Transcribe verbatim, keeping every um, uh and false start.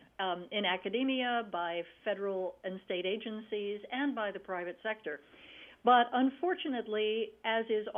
um, in academia, by federal and state agencies, and by the private sector. But unfortunately, as is